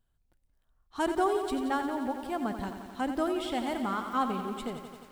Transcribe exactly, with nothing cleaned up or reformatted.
હરદૌઈ જિલ્લાનું મુખ્ય મથક હરદૌઈ શહેરમાં આવેલું છે.